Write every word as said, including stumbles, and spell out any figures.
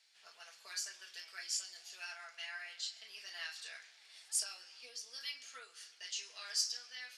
But when, of course, I lived at Graceland and throughout our marriage, and even after. So here's living proof that you are still there